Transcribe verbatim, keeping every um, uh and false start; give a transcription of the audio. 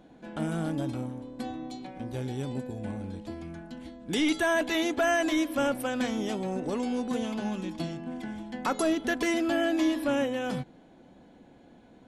Angano, Jalia Mukumality. Lita de Bani Fafana, Walumubu Yamolity. Aquaita de Nani Fire.